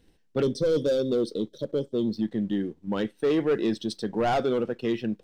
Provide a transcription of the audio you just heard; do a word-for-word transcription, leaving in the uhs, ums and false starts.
But until then, there's a couple things you can do. My favorite is just to grab the notification,